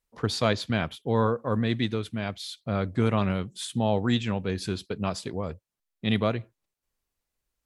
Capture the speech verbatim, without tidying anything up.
precise maps, or or maybe those maps uh, good on a small regional basis, but not statewide? Anybody?